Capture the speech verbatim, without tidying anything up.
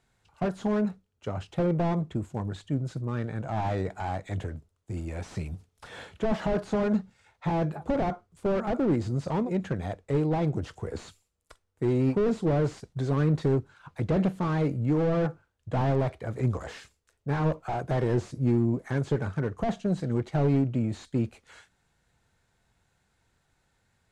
Hartshorn, Josh Tenenbaum, two former students of mine, and I uh, entered the uh, scene. Josh Hartshorn had put up, for other reasons, on the internet a language quiz. The quiz was designed to identify your dialect of English. Now, uh, that is, you answered one hundred questions and it would tell you, do you speak